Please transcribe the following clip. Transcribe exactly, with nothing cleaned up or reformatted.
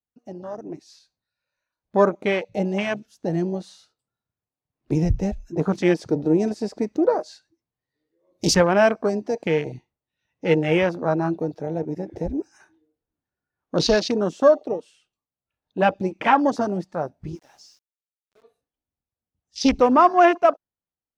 enormes, porque en ellas tenemos vida eterna. Dijo el Señor, escudriñen las Escrituras y se van a dar cuenta que en ellas van a encontrar la vida eterna. O sea, si nosotros la aplicamos a nuestras vidas, si tomamos esta